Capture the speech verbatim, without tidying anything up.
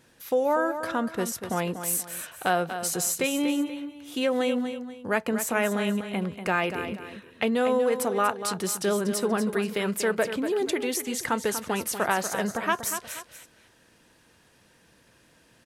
Four compass points of sustaining, healing, reconciling, and guiding. I know it's a lot to distill into one brief answer, but can you introduce these compass points for us and perhaps